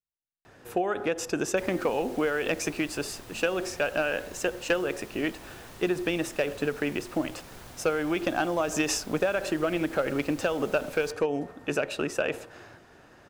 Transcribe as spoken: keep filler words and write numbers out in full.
Before it gets to the second call, where it executes a shell, ex uh, shell execute, it has been escaped at a previous point. So we can analyze this without actually running the code. We can tell that that first call is actually safe.